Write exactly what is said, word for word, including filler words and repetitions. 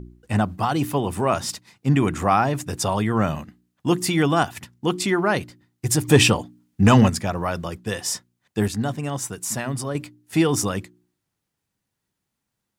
and a body full of rust into a drive that's all your own. Look to your left. Look to your right. It's official. No one's got a ride like this. There's nothing else that sounds like, feels like,